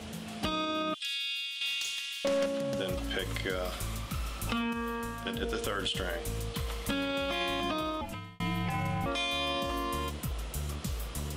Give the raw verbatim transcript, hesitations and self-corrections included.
Then pick, uh, then hit the third string.